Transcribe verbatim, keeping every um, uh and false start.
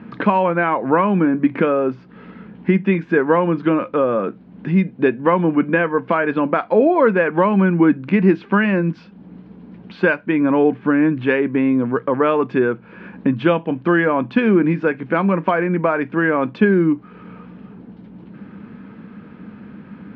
calling out Roman because he thinks that Roman's gonna uh, he that Roman would never fight his own battle, or that Roman would get his friends, Seth being an old friend, Jay being a, a relative, and jump them three on two. And he's like, if I'm going to fight anybody three on two,